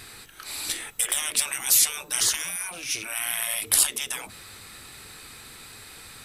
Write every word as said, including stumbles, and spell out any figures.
Et l'exonération de charges euh, crédit d'impôt.